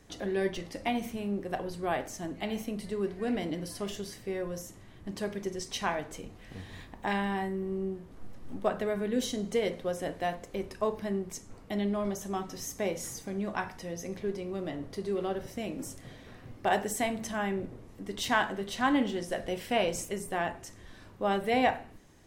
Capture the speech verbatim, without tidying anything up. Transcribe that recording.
allergic to anything that was rights, and anything to do with women in the social sphere was interpreted as charity. Mm-hmm. And what the revolution did was that, that it opened an enormous amount of space for new actors, including women, to do a lot of things. But at the same time, the cha- the challenges that they face is that while they